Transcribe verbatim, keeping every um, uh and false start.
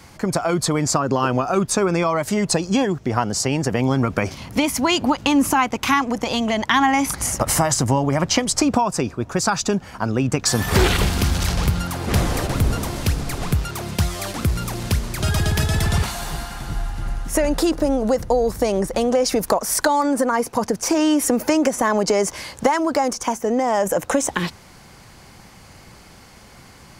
Welcome to O two Inside Line, where O two and the R F U take you behind the scenes of England rugby. This week we're inside the camp with the England analysts. But first of all, we have a Chimps tea party with Chris Ashton and Lee Dixon. So in keeping with all things English, we've got scones, a nice pot of tea, some finger sandwiches. Then we're going to test the nerves of Chris Ashton.